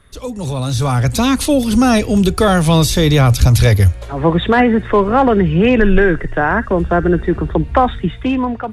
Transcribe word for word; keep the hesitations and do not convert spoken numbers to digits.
Het is ook nog wel een zware taak volgens mij om de kar van het C D A te gaan trekken. Nou, volgens mij is het vooral een hele leuke taak, want we hebben natuurlijk een fantastisch team om